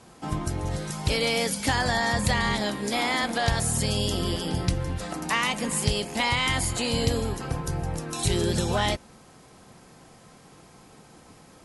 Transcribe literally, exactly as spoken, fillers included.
It is colors I have never seen. I can see past you to the white.